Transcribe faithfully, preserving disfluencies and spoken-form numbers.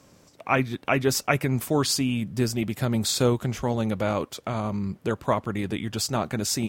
I, I just I can foresee Disney becoming so controlling about um, their property that you're just not going to see